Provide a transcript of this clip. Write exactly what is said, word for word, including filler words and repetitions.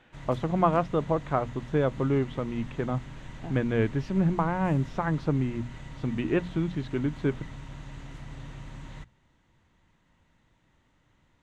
Og så kommer resten af podcastet til at forløbe, som I kender. Ja. Men øh, det er simpelthen bare en sang, som, I, som vi et synes, I skal lytte til.